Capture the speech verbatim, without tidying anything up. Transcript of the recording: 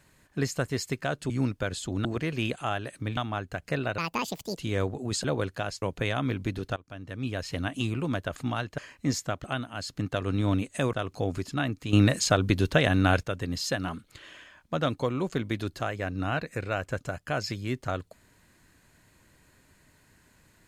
L-istatistika tujun persuna uri li għal mill-Malta kellha rata xi ftit jew wis l-ewwel każ Ewropea mill-bidu tal-pandemija sena ilu meta f'Malta instab anqas minn tal-Unjoni Ewro tal-COVID nineteen sal-bidu ta' Jannar ta' din is-sena. Madankollu fil-bidu ta' Jannar ir-rata ta' każijiet tal